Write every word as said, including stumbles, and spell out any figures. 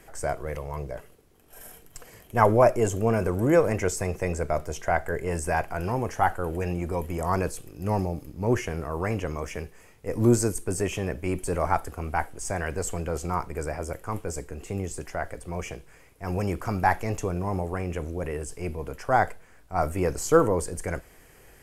that right along there. Now, what is one of the real interesting things about this tracker is that a normal tracker, when you go beyond its normal motion or range of motion, it loses its position, it beeps, it'll have to come back to center. This one does not, because it has a compass, it continues to track its motion. And when you come back into a normal range of what it is able to track uh, via the servos, it's going to